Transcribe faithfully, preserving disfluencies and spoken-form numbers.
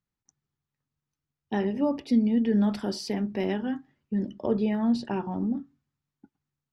Avez-vous obtenu de notre Saint-Père une audience à Rome?